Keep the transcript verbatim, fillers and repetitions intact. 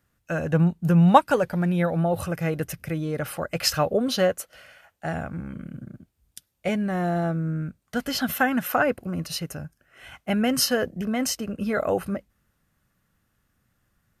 uh, de, de makkelijke manier om mogelijkheden te creëren voor extra omzet. Um, en um, dat is een fijne vibe om in te zitten. En mensen, die mensen die hierover